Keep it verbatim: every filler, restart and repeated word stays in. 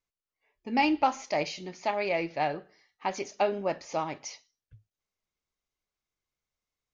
The main bus station of Sarajevo has its own website.